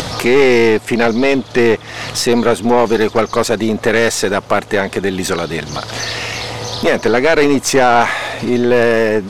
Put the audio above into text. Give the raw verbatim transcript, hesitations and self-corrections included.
che finalmente sembra smuovere qualcosa di interesse da parte anche dell'Isola d'Elba. Niente, la gara inizia il